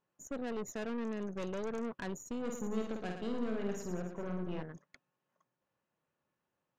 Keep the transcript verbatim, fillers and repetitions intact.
se realizaron en el velódromo Alcides Nieto Patiño de la ciudad colombiana.